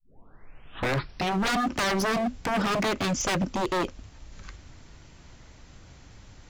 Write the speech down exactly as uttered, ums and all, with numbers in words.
forty-one thousand two hundred seventy-eight,